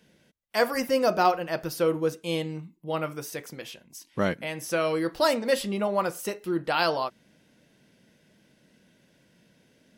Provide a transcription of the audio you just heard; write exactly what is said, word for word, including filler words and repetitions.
everything about an episode was in one of the six missions. Right. And so you're playing the mission, you don't want to sit through dialogue.